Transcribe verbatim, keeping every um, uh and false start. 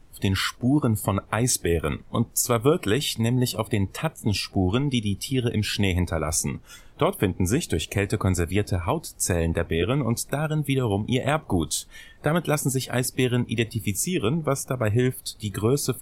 auf den Spuren von Eisbären. Und zwar wörtlich, nämlich auf den Tatzenspuren, die die Tiere im Schnee hinterlassen. Dort finden sich durch Kälte konservierte Hautzellen der Bären und darin wiederum ihr Erbgut. Damit lassen sich Eisbären identifizieren, was dabei hilft, die Größe